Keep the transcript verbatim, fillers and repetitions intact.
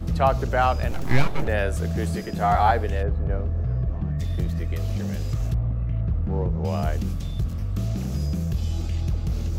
We talked about an Ibanez acoustic guitar. Ibanez, you know, acoustic instrument worldwide.